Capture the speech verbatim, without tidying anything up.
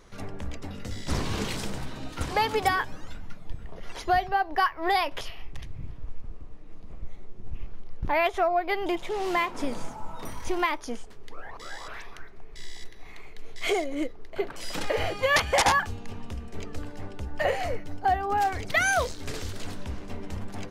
Maybe not. SpongeBob got wrecked. Alright, so we're gonna do two matches. Two matches. I don't want to. No!